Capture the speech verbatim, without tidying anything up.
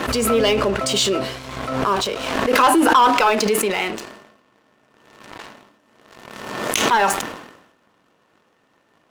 Disneyland competition, Archie. The cousins aren't going to Disneyland. I asked